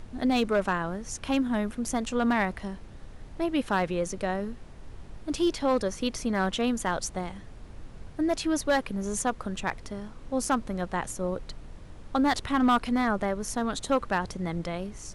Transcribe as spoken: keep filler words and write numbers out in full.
a neighbour of ours, came home from Central America, maybe five years ago, and he told us he'd seen our James out there, and that he was working as a subcontractor, or something of that sort, on that Panama Canal there was so much talk about in them days.